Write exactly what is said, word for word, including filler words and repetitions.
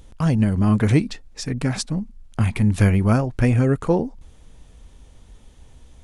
"I know Marguerite," said Gaston. "I can very well pay her a call."